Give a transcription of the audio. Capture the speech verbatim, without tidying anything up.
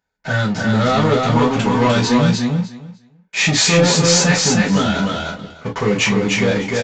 and now at the moment of rising, she saw a second man approaching the gate.